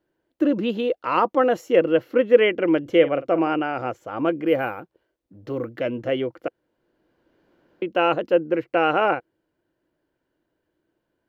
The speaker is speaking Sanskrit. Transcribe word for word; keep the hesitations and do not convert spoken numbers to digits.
मित्रिभिः आपणस्य रेफ्रिजिरेटर् मध्ये वर्तमानाः सामग्र्यः दुर्गन्धयुक्ताः च दृष्टाः।